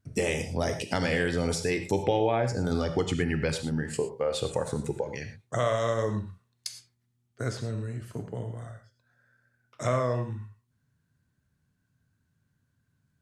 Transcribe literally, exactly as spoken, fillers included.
dang, like I'm at Arizona State football wise, and then like what's been your best memory fo- uh, so far from football game? Um, best memory football wise. Um,